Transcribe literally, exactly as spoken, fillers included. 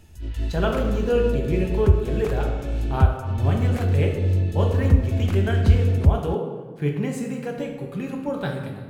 ᱪᱟᱞᱟᱣᱮᱱ ᱧᱤᱫᱟᱹ ᱴᱤᱵᱷᱤ ᱨᱮᱠᱚ ᱧᱮᱞ ᱞᱮᱫᱟ ᱟᱨ ᱱᱚᱣᱟ ᱧᱮᱞ ᱠᱟᱛᱮ ᱚᱛᱨᱮᱧ ᱜᱤᱛᱤᱡ ᱞᱮᱱᱟ ᱡᱮ ᱱᱚᱣᱟ ᱫᱚ ᱯᱷᱤᱴᱱᱮᱥ ᱤᱫᱤ ᱠᱟᱛᱮ ᱠᱩᱠᱞᱤ ᱨᱚᱯᱚᱲ ᱛᱟᱦᱮᱸ ᱠᱟᱱᱟ ᱾